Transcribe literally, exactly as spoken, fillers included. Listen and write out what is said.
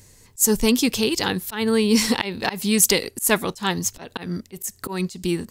So thank you, Kate. I'm finally, I've, I've used it several times, but I'm, it's going to be